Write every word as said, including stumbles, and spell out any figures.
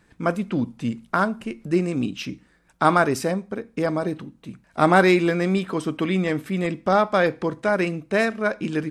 ma di tutti, anche dei nemici. Amare sempre e amare tutti. Amare il nemico, sottolinea infine il Papa, è portare in terra il